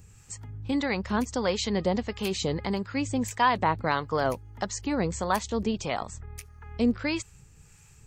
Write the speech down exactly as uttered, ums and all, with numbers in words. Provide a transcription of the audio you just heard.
hindering constellation identification and increasing sky background glow, obscuring celestial details. Increased